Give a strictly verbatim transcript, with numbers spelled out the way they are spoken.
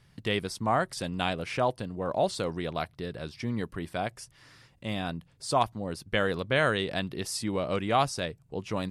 Davis Marks and Nyla Shelton were also reelected as junior prefects, and sophomores Barry LeBerry and Isua Odiase will join